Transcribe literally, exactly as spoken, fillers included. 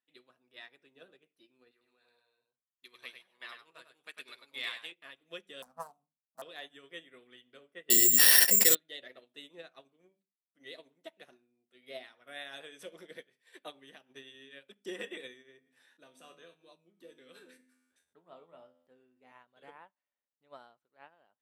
ví dụ mà thành gà, cái tôi nhớ là cái chuyện mà dù mà dù mà thằng nào cũng phải cũng phải từng là con gà chứ, ai cũng mới chơi đâu có ai vô cái rù liền đâu. Cái thì cái giai đoạn đầu tiên á, ông cũng nghĩ ông cũng chắc là hành từ gà mà ra thôi, xong rồi ông bị hành thì ức chế rồi làm sao để ông ông muốn chơi nữa. Đúng rồi, đúng rồi, từ gà mà ra. Nhưng mà thực ra là